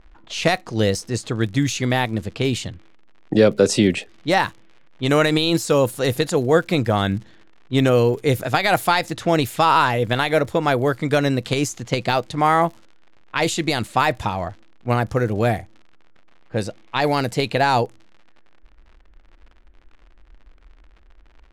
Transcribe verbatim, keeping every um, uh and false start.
checklist is to reduce your magnification. Yep, that's huge. Yeah. You know what I mean? So if if it's a working gun, you know, if, if I got a five to twenty-five and I got to put my working gun in the case to take out tomorrow, I should be on five power when I put it away. Because I want to take it out